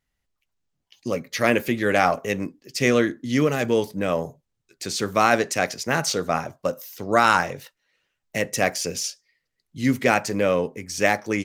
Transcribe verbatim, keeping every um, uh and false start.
like trying to figure it out. And Taylor, you and I both know to survive at Texas, not survive, but thrive at Texas, you've got to know exactly